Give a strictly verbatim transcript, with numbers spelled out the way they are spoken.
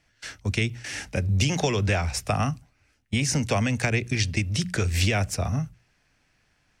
Ok? Dar dincolo de asta, ei sunt oameni care își dedică viața